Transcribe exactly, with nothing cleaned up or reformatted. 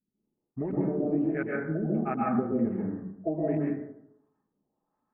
Muss man sich erst Mut antrainieren, um mit